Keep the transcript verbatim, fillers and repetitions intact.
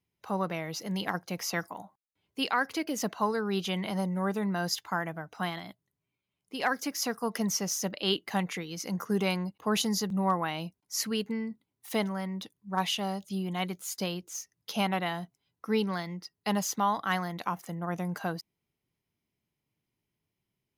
polar bears in the Arctic Circle. The Arctic is a polar region in the northernmost part of our planet. The Arctic Circle consists of eight countries, including portions of Norway, Sweden, Finland, Russia, the United States, Canada, Greenland, and a small island off the northern coast.